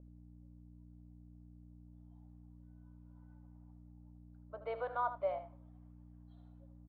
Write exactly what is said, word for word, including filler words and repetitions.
But they were not there.